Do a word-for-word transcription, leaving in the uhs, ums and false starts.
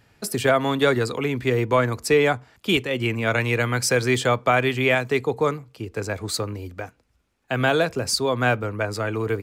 Azt is elmondja, hogy az olimpiai bajnok célja két egyéni aranyérem megszerzése a párizsi játékokon kétezer-huszonnégyben. Emellett lesz szó a Melbourneben zajló rövid